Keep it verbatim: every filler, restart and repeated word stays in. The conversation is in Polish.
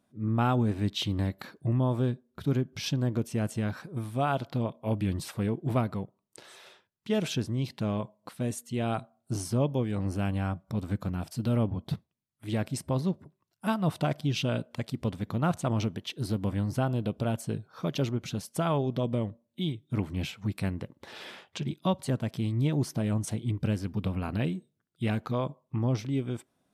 mały wycinek umowy, który przy negocjacjach warto objąć swoją uwagą. Pierwszy z nich to kwestia zobowiązania podwykonawcy do robót. W jaki sposób? Ano w taki, że taki podwykonawca może być zobowiązany do pracy chociażby przez całą dobę i również w weekendy. Czyli opcja takiej nieustającej imprezy budowlanej jako możliwy